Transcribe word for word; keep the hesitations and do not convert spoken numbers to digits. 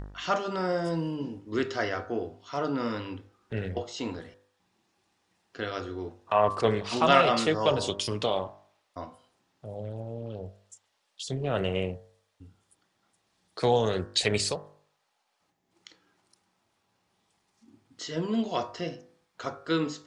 하루는 무에타이 하고 하루는 음. 복싱을 해. 그래가지고 아, 그럼 번갈아 하나의 체육관에서 가면서 둘 다, 어, 어, 신기하네. 그거는 재밌어? 재밌는 것 같아. 가끔